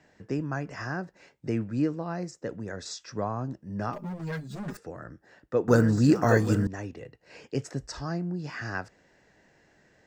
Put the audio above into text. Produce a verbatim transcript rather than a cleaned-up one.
they might have, they realize that we are strong not when we are uniform, but when we are united. It's the time we have